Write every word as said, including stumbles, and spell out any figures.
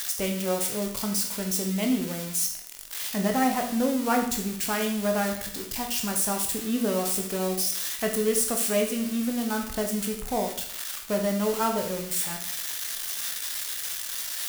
danger of ill consequence in many ways, and that I had no right to be trying whether I could attach myself to either of the girls, at the risk of raising even an unpleasant report, were there no other ill effect.